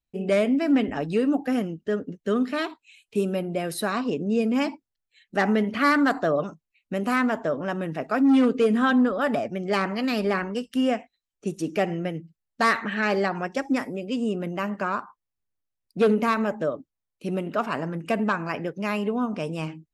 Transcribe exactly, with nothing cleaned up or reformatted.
đến với mình ở dưới một cái hình tướng, tướng khác thì mình đều xóa hiển nhiên hết. Và mình tham và tưởng, mình tham và tưởng là mình phải có nhiều tiền hơn nữa để mình làm cái này làm cái kia, thì chỉ cần mình tạm hài lòng và chấp nhận những cái gì mình đang có, dừng tham và tưởng, thì mình có phải là mình cân bằng lại được ngay, đúng không cả nhà?